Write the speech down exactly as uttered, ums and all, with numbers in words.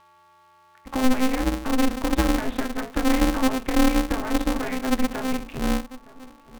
Com veiem, el discurs encaixa exactament amb el que hem vist abans sobre la identitat víking.